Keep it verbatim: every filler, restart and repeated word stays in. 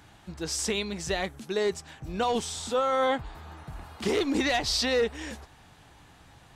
The same exact blitz. No, sir. Give me that shit.